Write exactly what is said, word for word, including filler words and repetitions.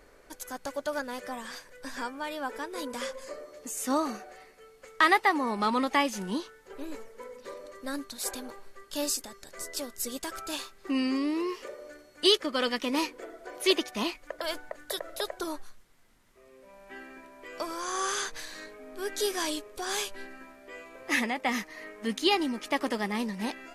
使ったことがないからあんまりわかんないんだ。そう。あなたも魔物退治に？うん。なんとしても剣士だった父を継ぎたくて。ふーん。いい心がけね。ついてきて。え、ちょ、ちょっと。うわー、武器がいっぱい。あなた、武器屋にも来たことがないのね。